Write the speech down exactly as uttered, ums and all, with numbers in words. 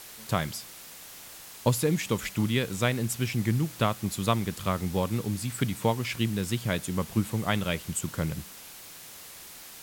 Times. Aus der Impfstoffstudie seien inzwischen genug Daten zusammengetragen worden, um sie für die vorgeschriebene Sicherheitsüberprüfung einreichen zu können.